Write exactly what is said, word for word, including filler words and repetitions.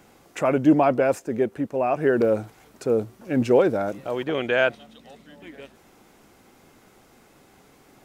try to do my best to get people out here to, to enjoy that. How we doing, Dad?